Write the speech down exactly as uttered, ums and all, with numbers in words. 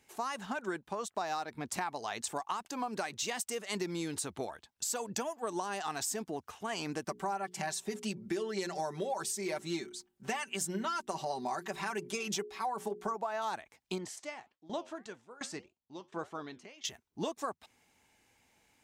five hundred postbiotic metabolites for optimum digestive and immune support. So don't rely on a simple claim that the product has fifty billion or more C F Us. That is not the hallmark of how to gauge a powerful probiotic. Instead, look for diversity, look for fermentation, look for